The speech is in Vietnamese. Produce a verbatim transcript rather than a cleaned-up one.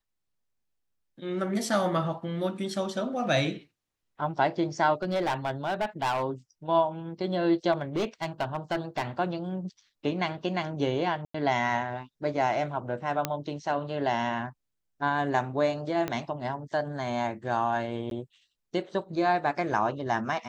Ừm, năm nhất sao mà học môn chuyên sâu sớm quá vậy? Không phải chuyên sâu, có nghĩa là mình mới bắt đầu môn, kiểu như cho mình biết an toàn thông tin cần có những kỹ năng kỹ năng gì á anh, như là bây giờ em học được hai ba môn chuyên sâu như là à, làm quen với mảng công nghệ thông tin nè, rồi tiếp xúc với ba cái loại như là máy